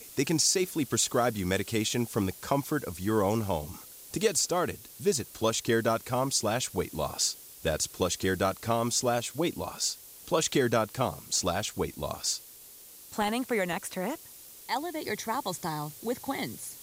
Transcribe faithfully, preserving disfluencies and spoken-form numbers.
They can safely prescribe you medication from the comfort of your own home. To get started, visit plushcare.com slash weight loss. That's plushcare.com slash weight loss. plushcare.com slash weight loss. Planning for your next trip? Elevate your travel style with Quince.